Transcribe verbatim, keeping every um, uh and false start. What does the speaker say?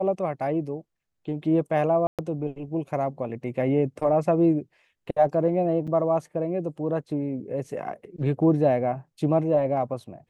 वाला तो हटा ही दो, क्योंकि ये पहला वाला तो बिल्कुल खराब क्वालिटी का। ये थोड़ा सा भी क्या करेंगे ना, एक बार वॉश करेंगे तो पूरा ची ऐसे आ- घिकुर जाएगा, चिमर जाएगा आपस में।